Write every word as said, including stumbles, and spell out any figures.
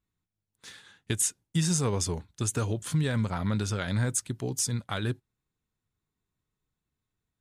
Jetzt ist es aber so, dass der Hopfen ja im Rahmen des Reinheitsgebots in alle